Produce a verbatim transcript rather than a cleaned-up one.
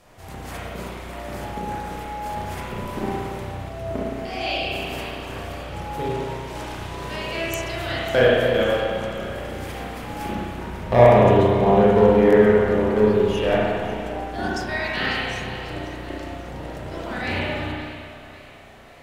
Hey. What are you guys doing? Hey, yeah. Oh, just want to go here, go visit Shaq. That looks very nice.